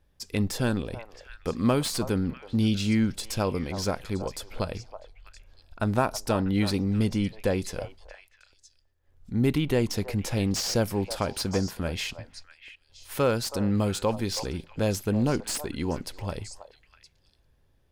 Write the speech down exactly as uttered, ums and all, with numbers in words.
internally, but most of them need you to tell them exactly what to play. And that's done using MIDI data. MIDI data contains several types of information. First, and most obviously, there's the notes that you want to play.